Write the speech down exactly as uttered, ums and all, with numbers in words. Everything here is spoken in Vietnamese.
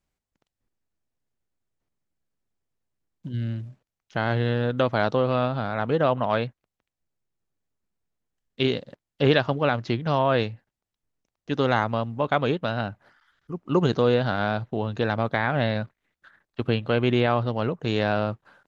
Ừ. Trời, đâu phải là tôi ờ, hả, làm biết đâu ông nội. Ý, ý là không có làm chính thôi, chứ tôi làm ờ, báo cáo một ít mà. Lúc lúc thì tôi hả phụ huynh kia làm báo cáo này, chụp hình quay video, xong rồi lúc thì ờ,